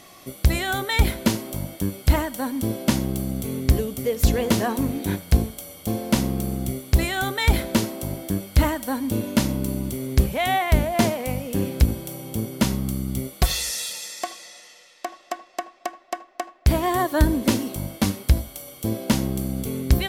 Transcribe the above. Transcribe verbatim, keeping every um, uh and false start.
Feel me, heaven, loop this rhythm. Feel me, heaven, hey. Heavenly.